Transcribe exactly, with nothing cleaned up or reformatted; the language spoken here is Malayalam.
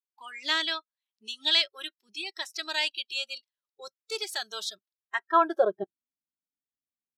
കൊള്ളാലോ, നിങ്ങളെ ഒരു പുതിയ കസ്റ്റമറായി കിട്ടിയതിൽ ഒത്തിരി സന്തോഷം. അക്കൗണ്ട് തുറക്കാം.